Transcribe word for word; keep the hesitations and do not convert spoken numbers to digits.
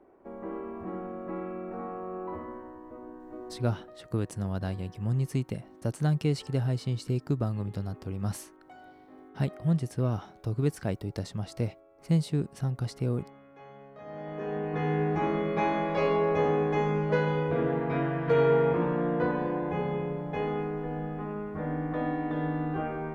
私が植物の話題や疑問について雑談形式で配信していく番組となっております。はい、本日は特別会といたしまして、先週参加しており